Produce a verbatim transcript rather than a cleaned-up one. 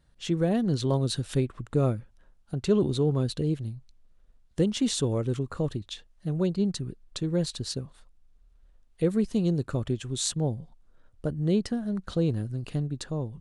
She ran as long as her feet would go, until it was almost evening. Then she saw a little cottage, and went into it to rest herself. Everything in the cottage was small, but neater and cleaner than can be told.